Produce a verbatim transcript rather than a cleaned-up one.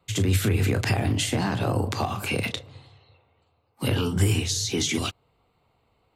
To be free of your parents' shadow, Pocket. Well, this is your